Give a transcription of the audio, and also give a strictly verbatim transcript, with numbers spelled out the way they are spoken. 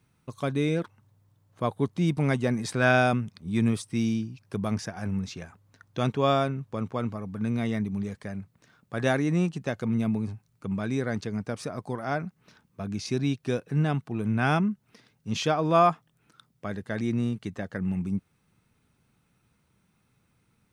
Al-Qadir, Fakulti Pengajian Islam, Universiti Kebangsaan Malaysia. Tuan-tuan, puan-puan, para pendengar yang dimuliakan, pada hari ini kita akan menyambung kembali rancangan tafsir Al-Quran bagi siri ke enam puluh enam. InsyaAllah, pada kali ini kita akan membincang